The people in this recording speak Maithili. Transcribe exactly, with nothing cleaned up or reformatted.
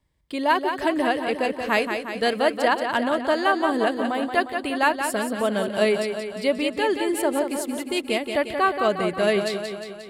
किलाक खंडहर एकर खाइत, दरवज्जा आ नौतल्ला महलक माटिक टीलाक संग बनल अछि जे बीतल दिन सभक स्मृतिकेँ टटका कऽ दैत अछि।